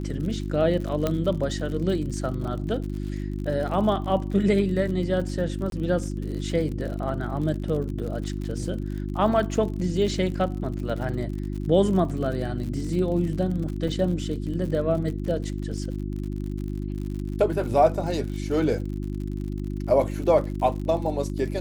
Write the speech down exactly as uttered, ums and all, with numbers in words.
bitirmiş. Gayet alanında başarılı insanlardı. Ee, ama Abdüley ile Necati Şaşmaz biraz şeydi, hani amatördü açıkçası. Ama çok diziye şey katmadılar, hani bozmadılar yani. Diziyi o yüzden muhteşem bir şekilde devam etti açıkçası. Tabii tabii zaten hayır şöyle. Ha bak şurada bak atlanmaması gereken